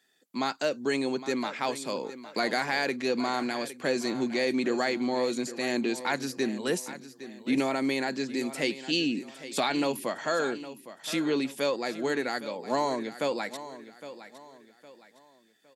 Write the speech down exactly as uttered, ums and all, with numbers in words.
my upbringing within my household. Like, I had a good mom that was present who gave me the right morals and standards. I just didn't listen. You know what I mean? I just didn't take heed. So I know for her, she really felt like, where did I go wrong? It felt like